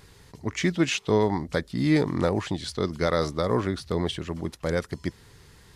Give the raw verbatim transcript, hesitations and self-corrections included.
учитывать, что такие наушники стоят гораздо дороже, их стоимость уже будет порядка